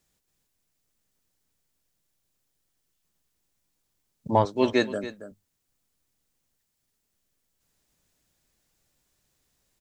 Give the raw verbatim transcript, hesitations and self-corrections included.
مظبوط جدا.